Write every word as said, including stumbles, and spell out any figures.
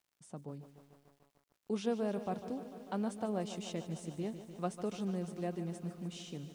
собой. Уже в аэропорту она стала ощущать на себе восторженные взгляды местных мужчин.